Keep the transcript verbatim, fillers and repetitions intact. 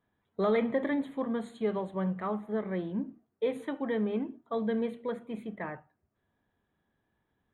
La lenta transformació dels bancals de raïm és segurament el de més plasticitat.